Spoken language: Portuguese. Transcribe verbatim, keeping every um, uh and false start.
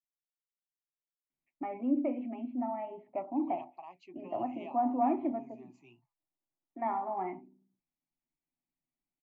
Mas, infelizmente, não é isso que Não é a acontece. prática Então, assim, real, quanto né, antes vamos você... dizer assim. Não, não é.